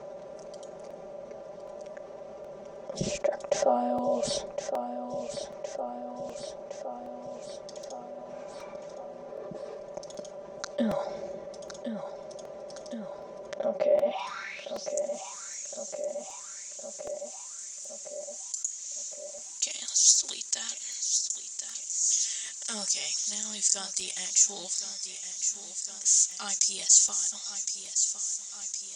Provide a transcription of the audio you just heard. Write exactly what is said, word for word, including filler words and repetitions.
Extract files, files, files, files, files. Oh, oh, oh. Okay, okay, okay, okay, okay, okay. Okay, let's just delete that. Just delete that. Okay, now we've got the actual, the actual I P S file. I P S file. I P S.